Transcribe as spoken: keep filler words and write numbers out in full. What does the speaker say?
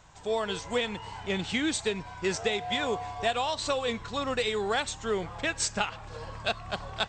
For in his win in Houston, his debut, that also included a restroom pit stop.